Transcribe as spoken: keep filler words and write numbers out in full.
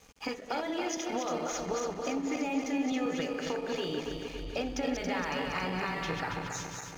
His earliest works were incidental music for plays, intermedi and madrigals.